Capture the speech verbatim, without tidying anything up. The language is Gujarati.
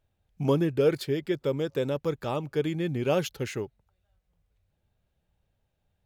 મને ડર છે કે તમે તેના પર કામ કરીને નિરાશ થશો.